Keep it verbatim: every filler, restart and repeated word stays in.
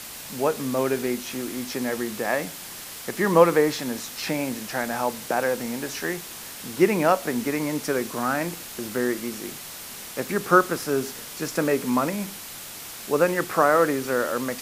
what motivates you each and every day. If your motivation is change and trying to help better the industry, getting up and getting into the grind is very easy. If your purpose is just to make money, well then your priorities are, are mixed